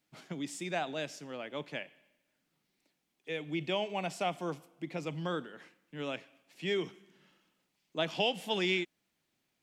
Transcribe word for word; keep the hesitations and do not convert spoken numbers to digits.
We see that list and we're like, okay. We don't want to suffer because of murder. You're like, phew. Like, hopefully,